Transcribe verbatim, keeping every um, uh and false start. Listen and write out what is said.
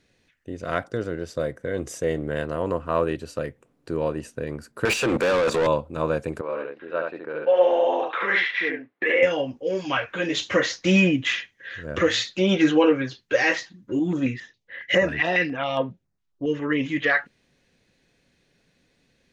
These actors are just like they're insane, man. I don't know how they just like do all these things. Christian Bale as well. Now that I think about it, he's actually good. Oh, Christian Bale! Oh my goodness, Prestige. Yeah. Prestige is one of his best movies. Him and uh, Wolverine, Hugh Jackman.